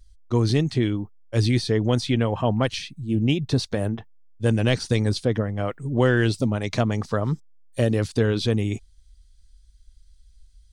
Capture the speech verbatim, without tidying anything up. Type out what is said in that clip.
goes into, as you say, once you know how much you need to spend, then the next thing is figuring out where is the money coming from, and if there's any